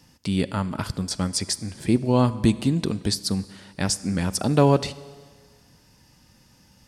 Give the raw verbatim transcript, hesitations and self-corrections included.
die am achtundzwanzigsten Februar beginnt und bis zum ersten März andauert.